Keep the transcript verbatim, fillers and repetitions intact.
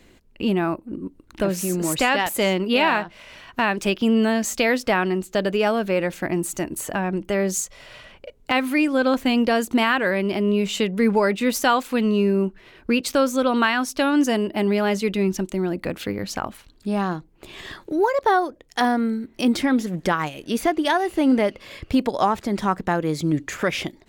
you know, those a few more steps, steps. and yeah, yeah. Um, taking the stairs down instead of the elevator, for instance. Um, there's every little thing does matter, and, and you should reward yourself when you reach those little milestones and, and realize you're doing something really good for yourself. Yeah. What about um, in terms of diet? You said the other thing that people often talk about is nutrition.